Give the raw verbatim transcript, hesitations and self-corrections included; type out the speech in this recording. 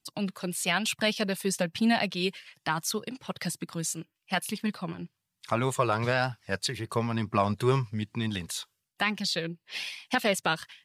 und Konzernsprecher der voestalpine A G, dazu im Podcast begrüßen. Herzlich willkommen. Hallo Frau Langweier, herzlich willkommen im Blauen Turm mitten in Linz. Dankeschön. Herr Felsbach,